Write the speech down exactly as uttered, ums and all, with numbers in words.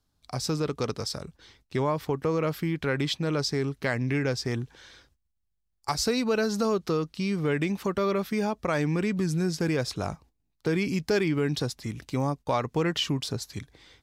असं जर करत असाल किंवा फोटोग्राफी ट्रॅडिशनल असेल, कॅन्डिड असेल, असंही बऱ्याचदा होतं की वेडिंग फोटोग्राफी हा प्रायमरी बिझनेस जरी असला तरी इतर इव्हेंट्स असतील किंवा कॉर्पोरेट शूट्स असतील